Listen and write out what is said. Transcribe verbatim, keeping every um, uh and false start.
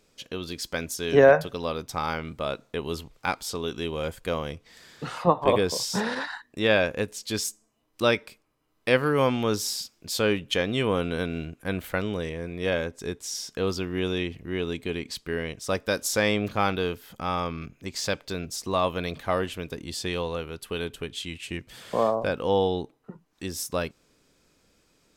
It was expensive. Yeah. It took a lot of time, but it was absolutely worth going because, yeah, it's just like everyone was so genuine and, and friendly, and yeah, it's it's it was a really really good experience. Like that same kind of um, acceptance, love, and encouragement that you see all over Twitter, Twitch, YouTube. Wow. That all is like